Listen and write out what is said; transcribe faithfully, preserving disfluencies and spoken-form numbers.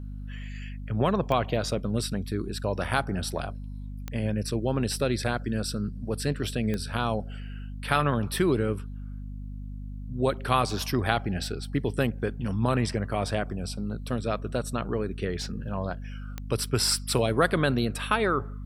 And one of the podcasts I've been listening to is called The Happiness Lab. And it's a woman who studies happiness. And what's interesting is how counterintuitive what causes true happiness is. People think that, you know, money's going to cause happiness. And it turns out that that's not really the case and, and all that. But spe- so I recommend the entire